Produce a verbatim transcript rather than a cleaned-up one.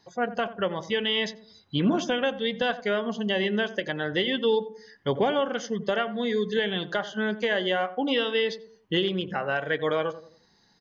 ofertas, promociones y muestras gratuitas que vamos añadiendo a este canal de YouTube, lo cual os resultará muy útil en el caso en el que haya unidades limitadas. Recordaros